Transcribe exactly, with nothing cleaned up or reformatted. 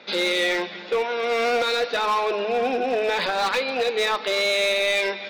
ثم لترونها عين اليقين